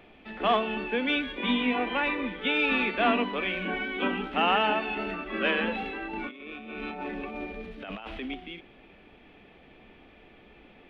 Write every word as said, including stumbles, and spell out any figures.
Kommt mich feiern jeder Prinz zum Tanze. Da machte mich die